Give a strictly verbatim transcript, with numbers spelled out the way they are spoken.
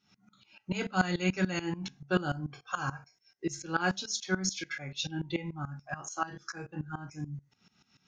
Nearby Legoland Billund Park is the largest tourist attraction in Denmark outside of Copenhagen.